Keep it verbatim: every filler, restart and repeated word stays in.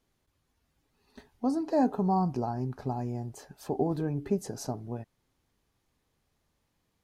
Wasn't there a command line client for ordering pizza somewhere?